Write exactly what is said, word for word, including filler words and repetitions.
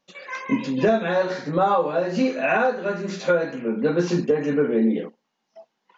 تبدا معايا الخدمه وهادي عاد غادي نفتحو هاد الباب. دابا سدات الباب عليا.